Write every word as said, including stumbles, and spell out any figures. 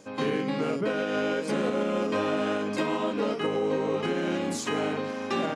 In the better land on the golden strand.